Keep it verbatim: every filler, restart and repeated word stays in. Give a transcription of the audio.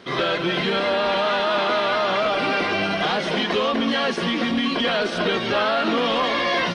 Ας τη δω μια στιγμή κι ας πεθάνω.